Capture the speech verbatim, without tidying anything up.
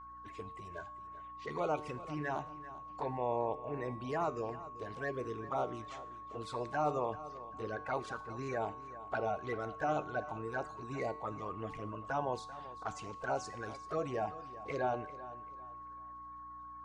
Argentina. Llegó a la Argentina como un enviado del Rebbe de Lubavitch, un soldado de la causa judía para levantar la comunidad judía. Cuando nos remontamos hacia atrás en la historia, eran